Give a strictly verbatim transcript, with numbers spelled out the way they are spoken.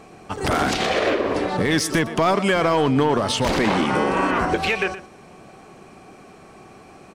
Este par le hará honor a su apellido. Defiende.